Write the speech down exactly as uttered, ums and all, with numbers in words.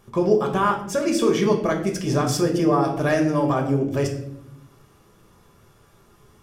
kovu a tá celý svoj život prakticky zasvetila trénovaniu vesmíru.